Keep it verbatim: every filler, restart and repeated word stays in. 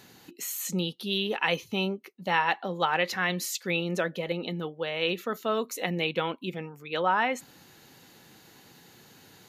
sneaky. I think that a lot of times screens are getting in the way for folks and they don't even realize.